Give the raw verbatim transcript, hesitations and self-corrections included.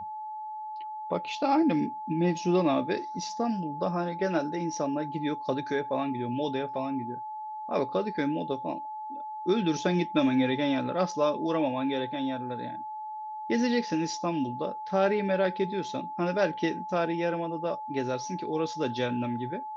Bak işte aynı mevzudan abi. İstanbul'da hani genelde insanlar gidiyor Kadıköy'e falan gidiyor. Moda'ya falan gidiyor. Abi Kadıköy, Moda falan öldürsen gitmemen gereken yerler. Asla uğramaman gereken yerler yani. Gezeceksen İstanbul'da tarihi merak ediyorsan hani belki tarihi Yarımada'da gezersin ki orası da cehennem gibi.